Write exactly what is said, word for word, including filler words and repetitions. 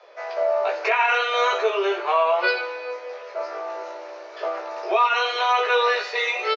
I got an uncle in Harlem. What an uncle is he?